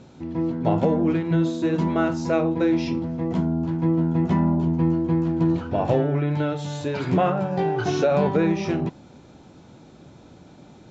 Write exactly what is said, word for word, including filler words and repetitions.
My holiness is my salvation. My holiness is my salvation.